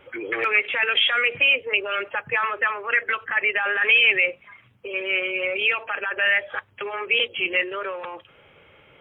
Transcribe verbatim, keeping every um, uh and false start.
Visto che c'è lo sciame sismico, non sappiamo, siamo pure bloccati dalla neve. E io ho parlato adesso con un vigile e loro